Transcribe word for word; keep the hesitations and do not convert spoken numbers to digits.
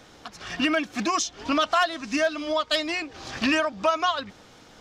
اللي ما نفذوش المطالب ديال المواطنين اللي ربما